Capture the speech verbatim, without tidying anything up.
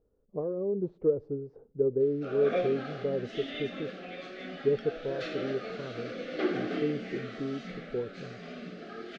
Our own distresses, though they were occasioned by the fictitious reciprocity of commerce, increased in due proportion.